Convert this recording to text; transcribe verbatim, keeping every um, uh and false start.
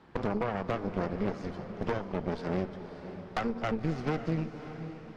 Tunaomba wanataka kutuharibia sifa, kutoka kwa bosi wetu. I'm, I'm this vetting